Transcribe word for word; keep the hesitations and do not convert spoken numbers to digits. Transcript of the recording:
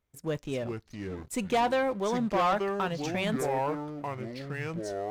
with you. With you. Together, we'll Together, embark on a, we'll trans- embark on a